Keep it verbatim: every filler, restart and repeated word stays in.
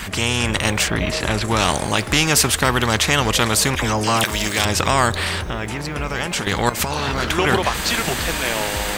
gain entries as well. Like being a subscriber to my channel, which I'm assuming a lot of you guys are, uh, gives you another entry, or following my Twitter.